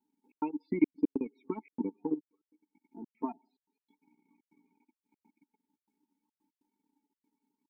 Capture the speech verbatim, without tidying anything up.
I see it's an expression of hope and trust.